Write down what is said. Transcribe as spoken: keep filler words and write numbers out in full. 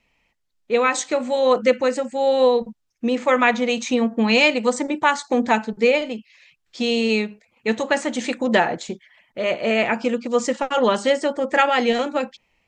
Eu acho que eu vou, depois eu vou me informar direitinho com ele. Você me passa o contato dele, que eu tô com essa dificuldade. É, é aquilo que você falou. Às vezes eu estou trabalhando aqui.